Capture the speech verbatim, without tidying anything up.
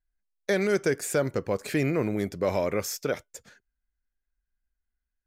Ännu ett exempel på att kvinnor nog inte bör ha rösträtt.